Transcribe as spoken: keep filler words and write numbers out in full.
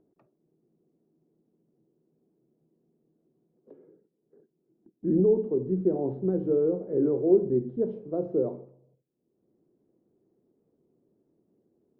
Une autre différence majeure est le rôle des Kirschwasser.